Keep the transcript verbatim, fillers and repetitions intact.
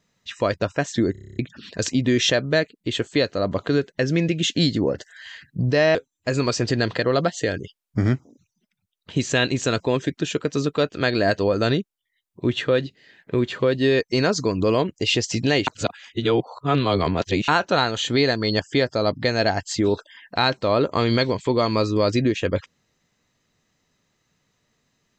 egyfajta feszültség az idősebbek és a fiatalabbak között, ez mindig is így volt. De ez nem azt jelenti, hogy nem kell róla beszélni. Uh-huh. Hiszen, hiszen a konfliktusokat azokat meg lehet oldani, úgyhogy, úgyhogy én azt gondolom, és ezt így le is jóhan magamat is. Általános vélemény a fiatalabb generációk által, ami meg van fogalmazva az idősebbek